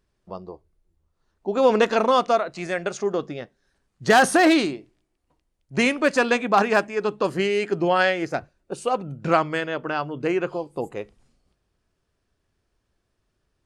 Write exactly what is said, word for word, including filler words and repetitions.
بند ہو, کیونکہ وہ ہم نے کرنا ہوتا ہے, چیزیں انڈرسٹوڈ ہوتی ہیں. جیسے ہی دین پہ چلنے کی باری آتی ہے تو توفیق, دعائیں, یہ سب ڈرامے نے اپنے آپ کو دے ہی رکھو تو کہ